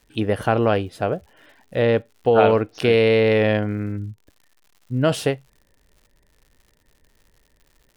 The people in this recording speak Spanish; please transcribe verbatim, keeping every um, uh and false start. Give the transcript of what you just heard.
y dejarlo ahí, ¿sabes? Eh, porque... Claro, sí. No sé.